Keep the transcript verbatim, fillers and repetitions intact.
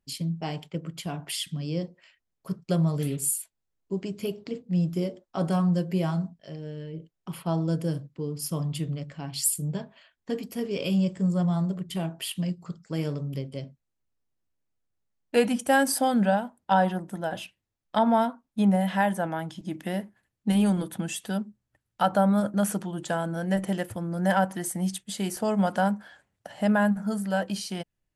için belki de bu çarpışmayı kutlamalıyız. Bu bir teklif miydi? Adam da bir an e, afalladı bu son cümle karşısında. Tabii tabii en yakın zamanda bu çarpışmayı kutlayalım dedi. Dedikten sonra ayrıldılar. Ama yine her zamanki gibi neyi unutmuştu? Adamı nasıl bulacağını, ne telefonunu, ne adresini hiçbir şey sormadan hemen hızla işi